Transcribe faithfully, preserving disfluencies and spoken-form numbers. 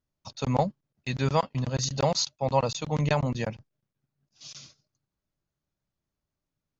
appartement et devint une résidence pendant la Seconde Guerre mondiale.